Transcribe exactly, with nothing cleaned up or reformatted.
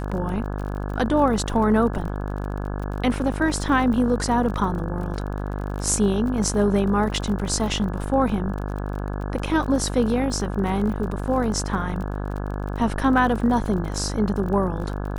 boy, a door is torn open, and for the first time he looks out upon the world, seeing, as though they marched in procession before him, the countless figures of men who before his time have come out of nothingness into the world